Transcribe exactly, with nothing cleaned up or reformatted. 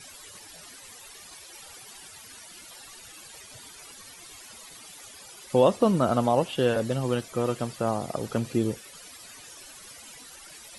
هو اصلا انا ما اعرفش بينها وبين القاهره كام ساعه او كام كيلو.